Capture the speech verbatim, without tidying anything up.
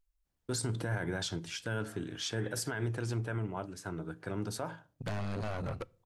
القسم بتاعك ده عشان تشتغل في الإرشاد، أسمع إن أنت لازم تعمل معادلة سنة، ده الكلام ده صح؟ ده لا لا لا